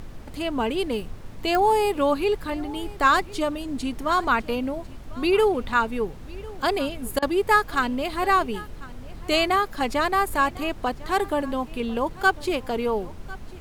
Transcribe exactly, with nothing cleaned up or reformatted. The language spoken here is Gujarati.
સાથે મળીને તેઓએ રોહિલખંડની તાજ જમીન જીતવા માટેનું બીડું ઉઠાવ્યું અને ઝબિતા ખાનને હરાવી તેના ખજાના સાથે પથ્થરગઢનો કિલ્લો કબજે કર્યો.